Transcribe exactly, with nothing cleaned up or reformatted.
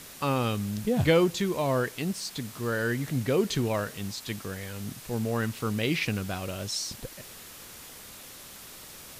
Um, yeah. Go to our Instagram. You can go to our Instagram for more information about us.